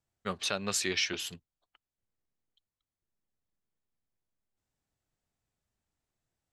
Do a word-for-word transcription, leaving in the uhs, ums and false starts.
Bilmiyorum, sen nasıl yaşıyorsun?